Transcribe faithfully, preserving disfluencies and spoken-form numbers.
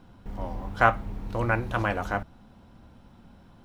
อ๋อครับตรงนั้นทำไมเหรอครับ